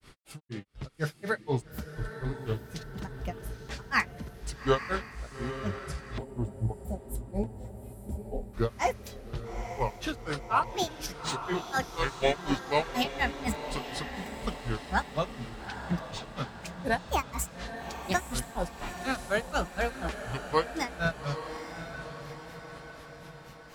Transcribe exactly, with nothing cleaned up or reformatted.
Your favorite over. Your other? Well, just a me. Yes. Yes. Yeah, very well, very well.